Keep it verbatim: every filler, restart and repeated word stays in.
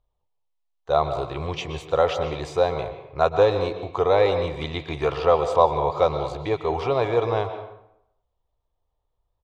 Там, за дремучими страшными лесами, на дальней Украине великой державы славного хана Узбека, уже, наверное,